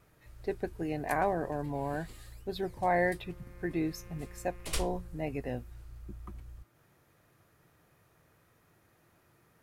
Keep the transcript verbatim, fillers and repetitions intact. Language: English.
Typically an hour or more was required to produce an acceptable negative.